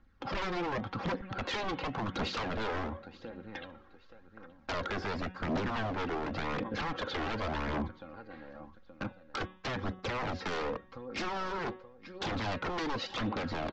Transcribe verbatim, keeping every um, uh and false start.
훈련하는 것부터, 훈련, 트레이닝 캠프부터 시작을 해요. 시작을 해요. 시작을 해요. 아, 그래서 이제 그 내려오대로 이제 상업 작전을 하잖아요. 그때부터 이제 쭉 전쟁을 끝내는 시점까지